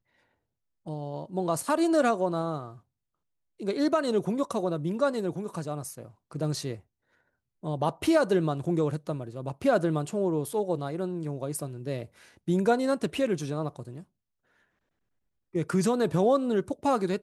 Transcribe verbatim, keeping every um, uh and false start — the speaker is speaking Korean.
어, 뭔가 살인을 하거나, 그러니까 일반인을 공격하거나 민간인을 공격하지 않았어요. 그 당시에. 어, 마피아들만 공격을 했단 말이죠. 마피아들만 총으로 쏘거나 이런 경우가 있었는데, 민간인한테 피해를 주진 않았거든요. 예, 그 전에 병원을 폭파하기도